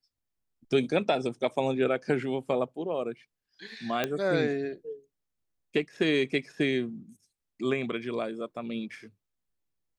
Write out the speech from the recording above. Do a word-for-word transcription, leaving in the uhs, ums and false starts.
Tô encantado. Se eu ficar falando de Aracaju, eu vou falar por horas. Mas, assim, é... o que que você, que que você lembra de lá exatamente?